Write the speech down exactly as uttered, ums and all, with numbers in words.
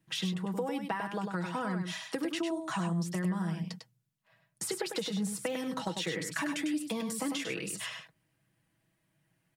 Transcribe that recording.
to avoid bad luck or harm, the ritual calms their mind. Superstitions span cultures, countries, and centuries.